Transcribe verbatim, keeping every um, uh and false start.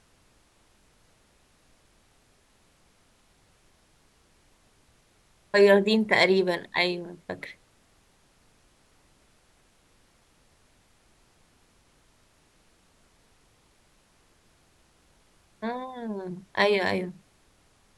صيادين تقريبا، ايوه فاكره. اه ايوه ايوه.